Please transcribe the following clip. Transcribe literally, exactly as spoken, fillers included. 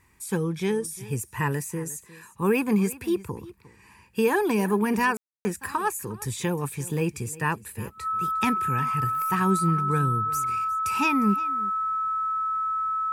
soldiers, his palaces, or even his people. He only ever went out his castle to show off his latest outfit. The emperor had a thousand robes, ten